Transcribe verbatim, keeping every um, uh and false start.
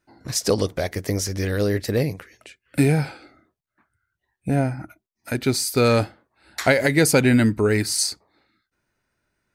I still look back at things I did earlier today and cringe. Yeah. Yeah. I just, uh, I, I guess I didn't embrace